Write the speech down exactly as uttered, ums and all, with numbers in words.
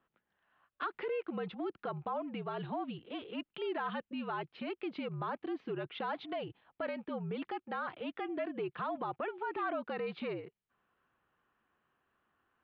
આખરે એક મજબૂત કમ્પાઉન્ડ દિવાલ હોવી એ એટલી રાહતની વાત છે કે જે માત્ર સુરક્ષા જ નહીં પરંતુ મિલકતના એકંદર દેખાવમાં પણ વધારો કરે છે.